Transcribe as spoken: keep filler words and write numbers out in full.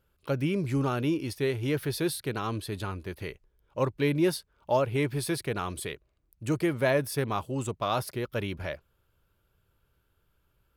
قدیم یونانی اسے ہئپھیسس کے نام سے جانتے تھے اور پلینئس اور ہئپیسس کے نام سے، جو کہ وید سے ماخوذ و پاس کے قریب ہے۔